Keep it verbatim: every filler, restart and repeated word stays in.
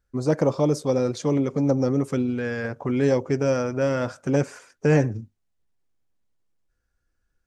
مذاكرة خالص ولا الشغل اللي كنا بنعمله في الكلية وكده، ده اختلاف تاني.